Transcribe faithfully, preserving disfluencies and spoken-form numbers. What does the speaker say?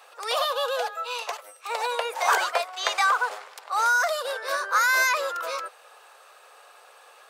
¡Uy! ¡Está divertido! ¡Uy! ¡Ay!